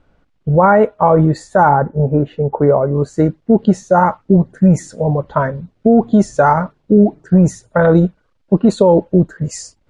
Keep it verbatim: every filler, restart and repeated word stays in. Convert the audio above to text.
Why are you sad in Haitian Creole? You will say pour qui ça ou triste one more time. Pour qui ça ou triste. Finally, pour qui ça ou triste.